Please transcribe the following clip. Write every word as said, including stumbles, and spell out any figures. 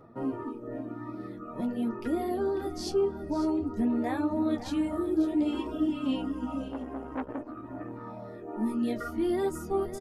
When you get what you want, but not what you need. When you feel so